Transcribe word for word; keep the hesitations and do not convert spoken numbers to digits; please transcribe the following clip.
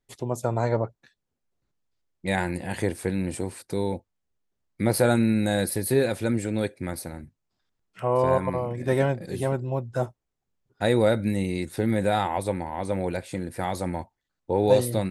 شفته مثلا عجبك؟ يعني اخر فيلم شفته مثلا سلسلة افلام جون ويك مثلا. فاهم؟ اه ده جامد، ج- جامد مود ده. ايوه يا ابني، الفيلم ده عظمة عظمة، والاكشن اللي فيه عظمة. وهو اصلا ايوه